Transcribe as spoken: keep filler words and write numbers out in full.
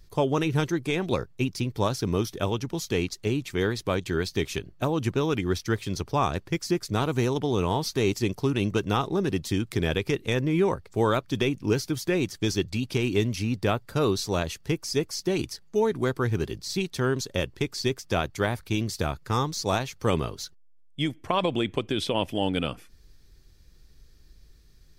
Call one eight hundred gambler. eighteen plus in most eligible states. Age varies by jurisdiction. Eligibility restrictions apply. Pick six not available in all states, including but not limited to Connecticut and New York. For up-to-date list of states, visit dkng.co slash pick six states. Void where prohibited. See terms at pick six dot draftkings dot com slash promos. You've probably put this off long enough.